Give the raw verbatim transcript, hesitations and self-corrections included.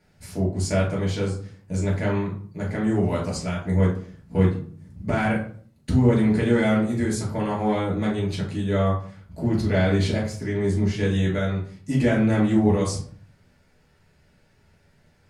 fókuszáltam, és ez, ez nekem, nekem jó volt azt látni, hogy, hogy bár túl vagyunk egy olyan időszakon, ahol megint csak így a kulturális extrémizmus jegyében igen, nem, jó, rossz